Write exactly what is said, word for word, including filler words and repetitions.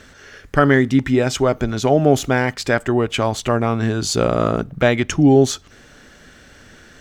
Primary D P S weapon is almost maxed, after which I'll start on his uh, bag of tools.